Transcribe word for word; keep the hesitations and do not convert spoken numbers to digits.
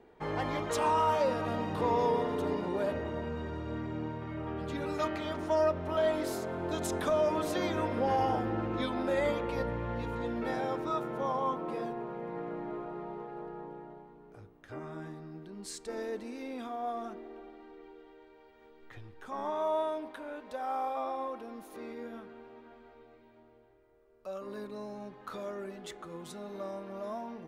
And you're tired and cold and wet, and you're looking for a place that's cozy and warm. You make it if you never forget. A kind and steady heart can conquer doubt and fear. A little courage goes a long, long